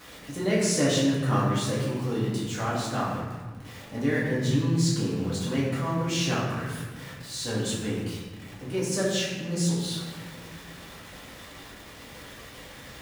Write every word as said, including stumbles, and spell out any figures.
The next session of Congress they concluded to try to stop it, and their ingenious scheme was to make Congress shockproof, so to speak, against such missiles.